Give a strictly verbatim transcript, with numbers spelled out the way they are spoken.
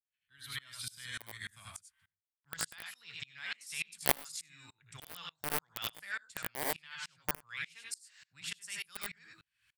Here's what he has to say, and I'll get your thoughts. Respectfully, if the United States wants to dole out corporate welfare to multinational corporations, we should say fill your boot.